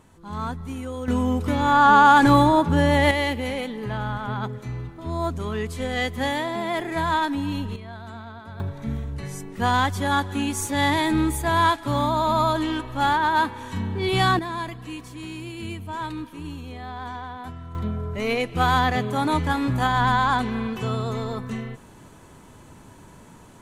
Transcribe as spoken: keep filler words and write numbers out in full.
Addio Lugano bella, o dolce terra mia, scacciati senza colpa, gli anarchici van via e partono cantando